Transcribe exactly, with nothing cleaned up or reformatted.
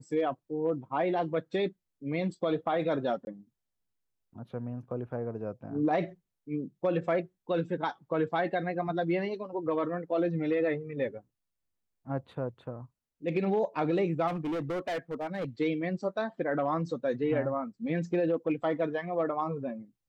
से आपको ढाई लाख बच्चे मेंस क्वालिफाई कर जाते हैं। अच्छा, मेंस क्वालिफाई कर जाते हैं। लाइक क्वालिफाई क्वालिफाई क्वालिफाई करने का मतलब ये नहीं है कि उनको गवर्नमेंट कॉलेज मिलेगा ही मिलेगा, अच्छा अच्छा। लेकिन वो अगले एग्जाम के लिए दो टाइप होता है ना, एक जेई मेंस होता है फिर एडवांस होता है। जेई हाँ एडवांस, मेंस के लिए जो क्वालिफाई कर जाएंगे वो एडवांस देंगे।